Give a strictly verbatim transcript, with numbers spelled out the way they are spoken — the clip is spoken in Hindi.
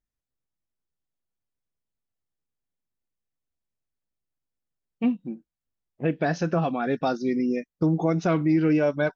हम्म। भाई पैसे तो हमारे पास भी नहीं है, तुम कौन सा अमीर हो या मैं